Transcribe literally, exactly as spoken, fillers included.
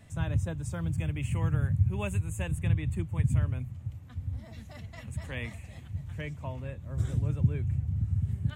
Last night I said the sermon's going to be shorter. Who was it that said it's going to be a two-point sermon? It was Craig. Craig called it, or was it, was it Luke?